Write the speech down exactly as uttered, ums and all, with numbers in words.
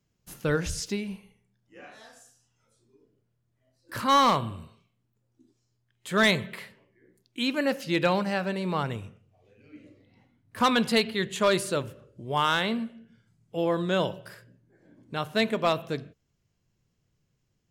thirsty? Yes. Come, drink, even if you don't have any money. Come and take your choice of wine or milk. Now think about the